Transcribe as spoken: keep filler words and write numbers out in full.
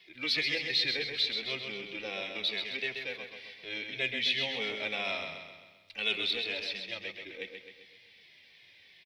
Lozérienne des Cévennes ou Cévenol de, de la Lozère. Je vais faire euh, une allusion euh, à, la, à la Lozère et à ses liens avec, avec